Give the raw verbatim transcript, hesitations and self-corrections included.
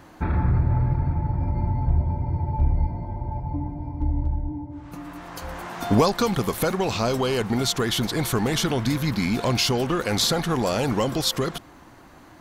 Welcome to the Federal Highway Administration's informational D V D on shoulder and center line rumble strips